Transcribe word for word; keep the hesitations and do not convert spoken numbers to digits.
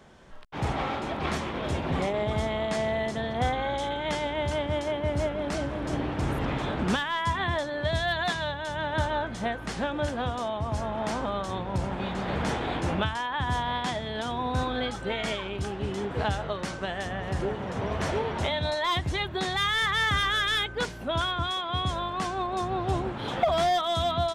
My love has come along. My lonely days are over, and life is like a song.